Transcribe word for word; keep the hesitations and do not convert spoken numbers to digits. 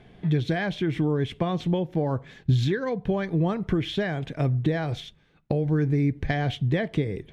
disasters were responsible for zero point one percent of deaths over the past decade.